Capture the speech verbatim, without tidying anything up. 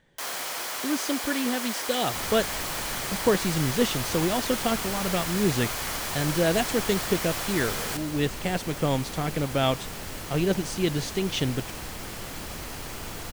It was some pretty heavy stuff, but of course he's a musician, so we also talked a lot about music, and uh, that's where things pick up here, with Cass McCombs talking about how he doesn't see a distinction between